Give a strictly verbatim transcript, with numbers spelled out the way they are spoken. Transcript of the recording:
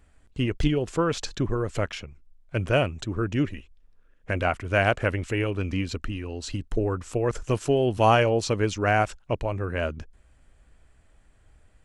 He appealed first to her affection, and then to her duty, and after that, having failed in these appeals, he poured forth the full vials of his wrath upon her head.